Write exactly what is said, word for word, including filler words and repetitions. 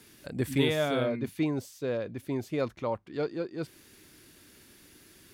Det finns, det, det finns, det finns helt klart... Jag, jag, jag,